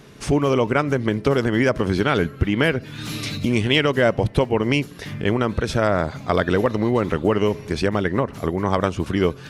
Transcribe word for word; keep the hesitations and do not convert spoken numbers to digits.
Fue uno de los grandes mentores de mi vida profesional, el primer ingeniero que apostó por mí en una empresa a la que le guardo muy buen recuerdo, que se llama Elecnor. Algunos habrán sufrido